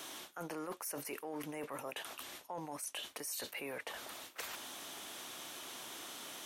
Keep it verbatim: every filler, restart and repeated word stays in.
and the looks of the old neighbourhood almost disappeared.